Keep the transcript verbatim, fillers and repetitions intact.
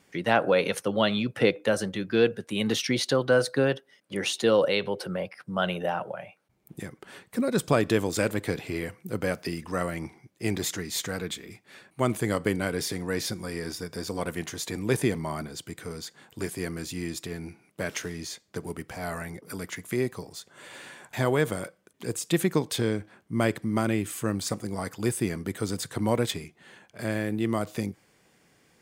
That way, if the one you pick doesn't do good, but the industry still does good, you're still able to make money that way. Yeah. Can I just play devil's advocate here about the growing industry strategy? One thing I've been noticing recently is that there's a lot of interest in lithium miners because lithium is used in batteries that will be powering electric vehicles. However, it's difficult to make money from something like lithium because it's a commodity. And you might think,